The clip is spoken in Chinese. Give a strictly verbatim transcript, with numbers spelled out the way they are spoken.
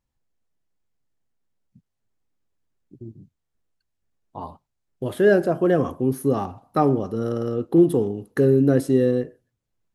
嗯，啊，我虽然在互联网公司啊，但我的工种跟那些